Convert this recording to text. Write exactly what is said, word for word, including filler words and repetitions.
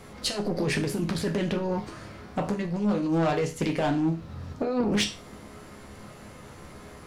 ce-au cu coșurile? Sunt puse pentru a pune gunoi, nu ales strica, nu? Uh,